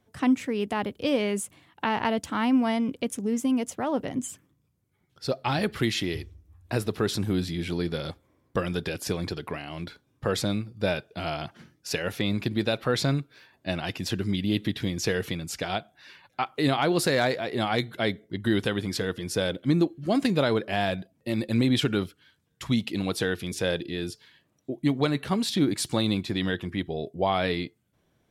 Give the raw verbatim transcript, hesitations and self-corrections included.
country that it is uh, at a time when it's losing its relevance. So I appreciate, as the person who is usually the burn the debt ceiling to the ground person, that uh, Seraphine can be that person, and I can sort of mediate between Seraphine and Scott. Uh, you know, I will say, I, I you know, I, I agree with everything Seraphine said. I mean, the one thing that I would add, and, and maybe sort of tweak in what Seraphine said, is you know, when it comes to explaining to the American people why